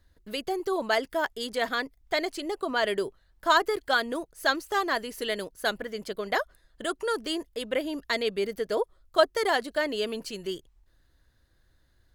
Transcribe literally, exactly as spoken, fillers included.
వితంతు మల్కా ఇ జహాన్ తన చిన్న కుమారుడు ఖాదర్ ఖాన్ను సంస్థానాధీశులను సంప్రదించకుండా రుక్నుద్దీన్ ఇబ్రహీం అనే బిరుదుతో కొత్త రాజుగా నియమించింది.